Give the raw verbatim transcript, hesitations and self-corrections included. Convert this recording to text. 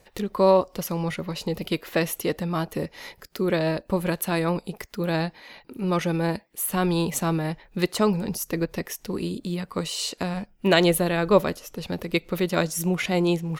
tylko to są może właśnie takie kwestie, tematy, które powracają i które możemy sami, same wyciągnąć z tego tekstu i, i jakoś e, na nie zareagować. Jesteśmy, tak jak powiedziałaś, zmuszeni, zmusz-